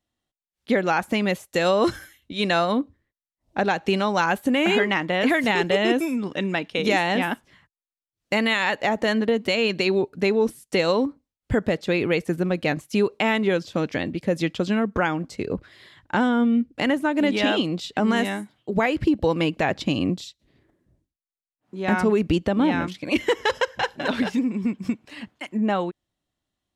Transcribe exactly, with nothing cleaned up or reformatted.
your last name is still, you know, a Latino last name. Hernandez. Hernandez. In my case. Yes. Yeah. And at, at the end of the day, they will they will still perpetuate racism against you and your children because your children are brown too. Um, and it's not going to yep. change unless yeah. white people make that change. Yeah. Until we beat them up. Yeah. I'm just kidding. No.